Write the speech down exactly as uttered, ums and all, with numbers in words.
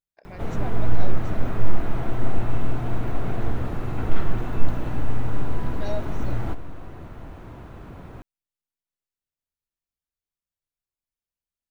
ما عنديش معلومات قوي بصراحة. اه بالظبط.